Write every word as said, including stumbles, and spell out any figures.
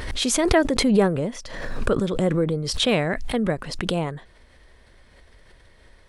She sent out the two youngest, put little Edward in his chair, and breakfast began.